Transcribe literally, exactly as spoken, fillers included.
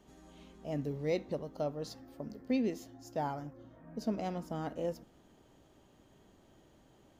And the red pillow covers from the previous styling was from Amazon as well.